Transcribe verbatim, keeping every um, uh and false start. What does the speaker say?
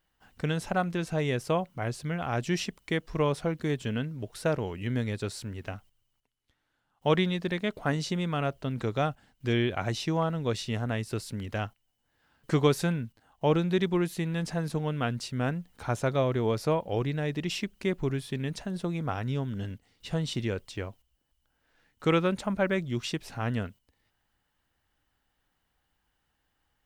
그는 사람들 사이에서 말씀을 아주 쉽게 풀어 설교해주는 목사로 유명해졌습니다. 어린이들에게 관심이 많았던 그가 늘 아쉬워하는 것이 하나 있었습니다. 그것은 어른들이 부를 수 있는 찬송은 많지만 가사가 어려워서 어린아이들이 쉽게 부를 수 있는 찬송이 많이 없는 현실이었지요. 그러던 천팔백육십사 년